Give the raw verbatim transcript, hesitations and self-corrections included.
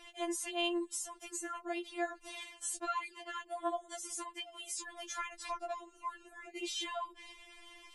and saying something's not right here, spotting the not normal. This is something we certainly try to talk about more and more in this show.